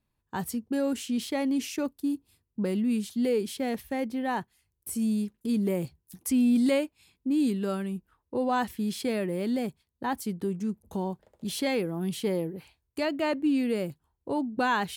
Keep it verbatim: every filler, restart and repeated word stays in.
àti pé ó ṣiṣẹ́ ní ṣókí pẹ̀lú ilé-iṣẹ́ Federal ti ilẹ̀ ti ilé ní Ìlọrin, ó wá fi iṣẹ́ rẹ̀ lẹ̀ láti dojú kọ iṣẹ́ ìránṣẹ́ rẹ̀. Gẹ́gẹ́ bí rẹ̀, ó gba àṣẹ